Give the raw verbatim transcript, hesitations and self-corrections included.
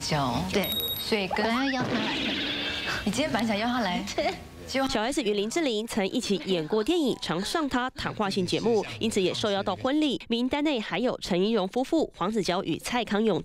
交。对，所以本来要邀他来的，你今天本来想邀他来，对。 小 S 与林志玲曾一起演过电影，常上她谈话性节目，因此也受邀到婚礼。名单内还有陈怡蓉夫妇、黄子佼与蔡康永。